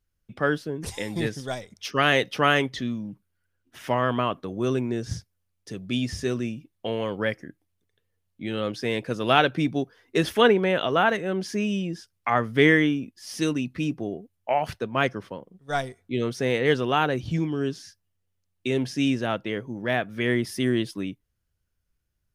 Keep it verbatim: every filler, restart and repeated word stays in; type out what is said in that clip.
person and just right. trying trying to farm out the willingness to be silly on record. You know what I'm saying? Because a lot of people, it's funny, man. A lot of M Cs are very silly people off the microphone. Right. You know what I'm saying? There's a lot of humorous M Cs out there who rap very seriously